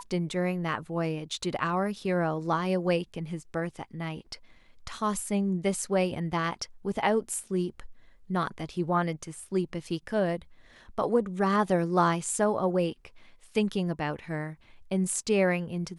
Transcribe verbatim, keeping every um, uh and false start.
And during that voyage did our hero lie awake in his berth at night, tossing this way and that, without sleep, not that he wanted to sleep if he could, but would rather lie so awake, thinking about her, and staring into